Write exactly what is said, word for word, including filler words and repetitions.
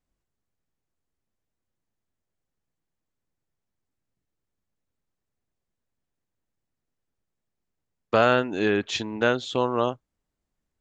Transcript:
Ben e, Çin'den sonra